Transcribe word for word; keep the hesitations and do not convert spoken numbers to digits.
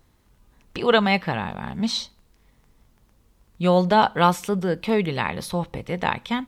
Bir uğramaya karar vermiş. Yolda rastladığı köylülerle sohbet ederken